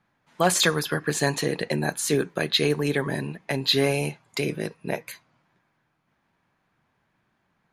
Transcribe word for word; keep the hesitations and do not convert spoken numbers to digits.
Luster was represented in that suit by J. Lederman and J. David Nick.